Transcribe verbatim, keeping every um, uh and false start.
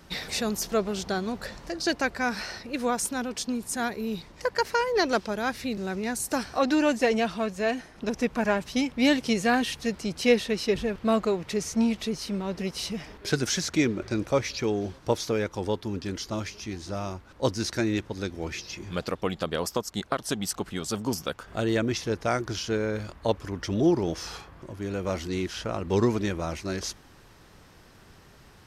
ksiądz proboszcz Danuk. Także taka i własna rocznica i taka fajna dla parafii, dla miasta. Od urodzenia chodzę do tej parafii. Wielki zaszczyt i cieszę się, że mogę uczestniczyć i modlić się. Przede wszystkim ten kościół powstał jako wotum wdzięczności za odzyskanie niepodległości. Metropolita białostocki arcybiskup Józef Guzdek. Ale ja myślę tak, że oprócz murów o wiele ważniejsze albo równie ważna jest